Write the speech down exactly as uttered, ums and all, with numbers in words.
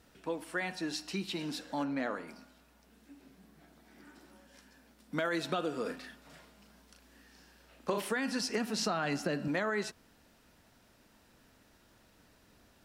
Pope Francis' teachings on Mary. Mary's motherhood. Pope Francis emphasized that Mary's